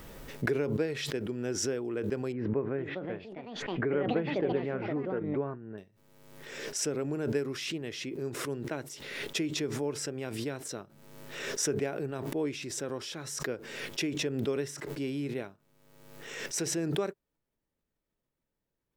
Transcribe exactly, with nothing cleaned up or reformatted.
Grăbește, Dumnezeule, de mă izbăvește. Grăbește de ne ajută, Doamne. Să rămână de rușine și înfruntați cei ce vor să-mi ia viața, să dea înapoi și să roșească cei ce-mi doresc pieirea, să se întoarcă